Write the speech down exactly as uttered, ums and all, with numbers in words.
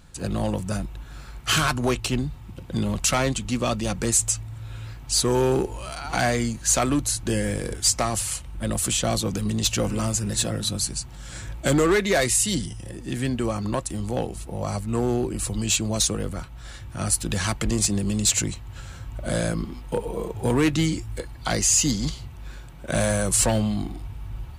and all of that. Hardworking, you know, trying to give out their best. So I salute the staff and officials of the Ministry of Lands and Natural Resources. And already I see, even though I'm not involved or I have no information whatsoever as to the happenings in the ministry, um, already I see uh, from